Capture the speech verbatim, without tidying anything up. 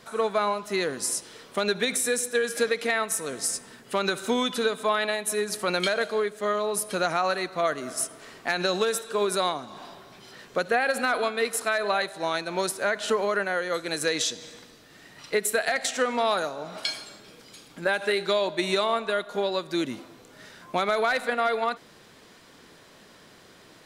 Hospital volunteers, from the big sisters to the counselors, from the food to the finances, from the medical referrals to the holiday parties, and the list goes on. But that is not what makes Chai Lifeline the most extraordinary organization. It's the extra mile that they go beyond their call of duty. When my wife and I want